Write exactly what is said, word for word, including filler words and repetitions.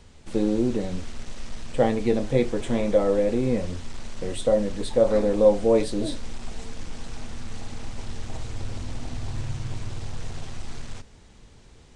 food and trying to get them paper trained already, and they're starting to discover their low voices.